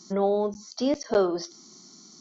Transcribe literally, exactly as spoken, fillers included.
North Steels hosts.